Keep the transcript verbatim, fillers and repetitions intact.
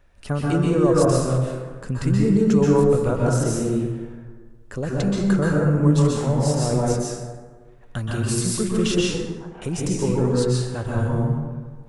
Count Rostov continually drove about the city, collecting the current rumors from all sides, and gave superficial, hasty orders at home